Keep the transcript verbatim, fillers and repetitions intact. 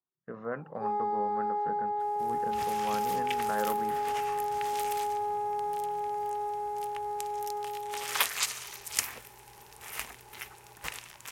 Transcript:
He went on to Government African School in Pumwani and Nairobi.